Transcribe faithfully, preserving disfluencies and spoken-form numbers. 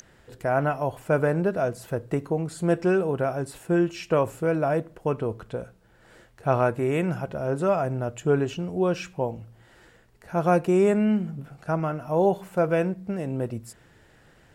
Gerne auch verwendet als Verdickungsmittel oder als Füllstoff für Leitprodukte. Carrageen hat also einen natürlichen Ursprung. Carrageen kann man auch verwenden in Medizin.